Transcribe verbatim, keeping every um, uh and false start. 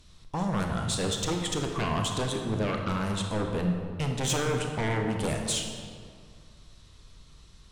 Arana says takes to the cross, does it with our eyes open, and deserves all we gets.